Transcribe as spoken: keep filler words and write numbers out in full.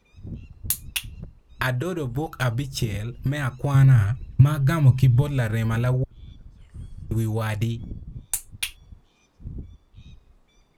Adodo bok abichel me akwana ma gamo kibod la rema la wi wadi.